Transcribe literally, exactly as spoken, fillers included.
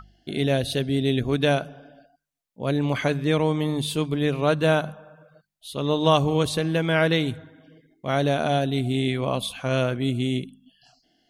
إلى سبيل الهدى والمحذر من سبل الردى، صلى الله وسلم عليه وعلى آله وأصحابه